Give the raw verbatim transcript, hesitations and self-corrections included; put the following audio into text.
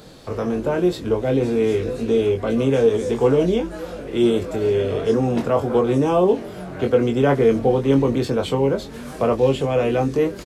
Departamentales, locales de, de Palmira, de, de Colonia, este, en un trabajo coordinado que permitirá que en poco tiempo empiecen las obras para poder llevar adelante